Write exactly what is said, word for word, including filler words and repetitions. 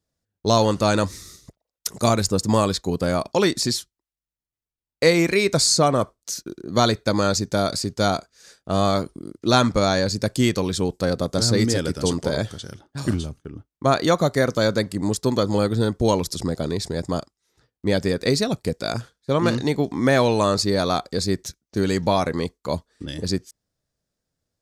lauantaina kahdestoista maaliskuuta ja oli siis, ei riitä sanat välittämään sitä, sitä uh, lämpöä ja sitä kiitollisuutta, jota tässä itsekin tuntee. Kyllä, kyllä. Mä joka kerta jotenkin, musta tuntuu, että mulla on joku sellainen puolustusmekanismi, että mä mietin, että ei siellä ole ketään. Siellä on mm. me, niin kuin me ollaan siellä ja sit tyyliin Baarimikko niin. Ja sit